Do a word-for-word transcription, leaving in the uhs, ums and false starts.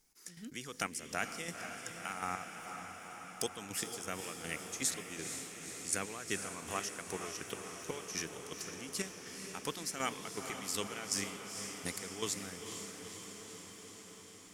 Vy ho tam zadáte a potom musíte zavolať na nejaké číslo, kde zavoláte, tam vám hláška povie, že to to, čiže to potvrdíte a potom sa vám ako keby zobrazí nejaké rôzne